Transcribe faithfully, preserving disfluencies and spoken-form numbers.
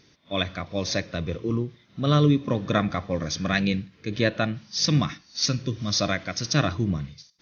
oleh Kapolsek Tabir Ulu melalui program Kapolres Merangin, kegiatan Semah Sentuh Masyarakat secara humanis.